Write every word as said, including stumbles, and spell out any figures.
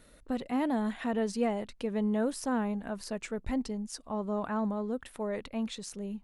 But Anna had as yet given no sign of such repentance, although Alma looked for it anxiously.